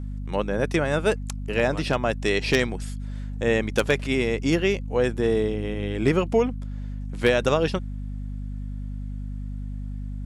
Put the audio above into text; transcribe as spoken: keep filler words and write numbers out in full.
מאוד נהניתי מהעניין הזה. ראיינתי שם את שיימוס, מתאבק אירי, אוהד ליברפול, והדבר הראשון